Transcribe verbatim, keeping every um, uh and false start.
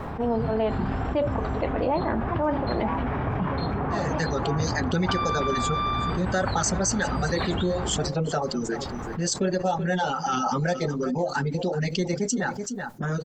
আমি বললে সেভ করতে পারি, তাই না? তোমার কি মনে হয়? দেখো, তুমি একদমই ঠিক কথা বলেছো, কিন্তু তার পাশাপাশি না আমাদেরকে একটু সচেতনতা হতে হবে। বিশেষ করে দেখো, আমরা না আমরা কেন বলবো, আমি কিন্তু অনেকেই দেখেছি না, মানে